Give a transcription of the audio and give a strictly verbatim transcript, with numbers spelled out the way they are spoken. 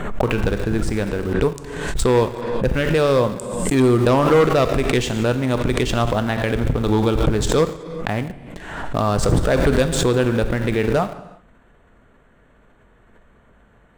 ಕೊಟ್ಟಿರ್ತಾರೆ ಫಿಸಿಕ್ಸಿಗೆ ಅಂತ ಹೇಳ್ಬಿಟ್ಟು. So definitely you download the application, learning application of an academy from the Google play store and subscribe to them so that you definitely get the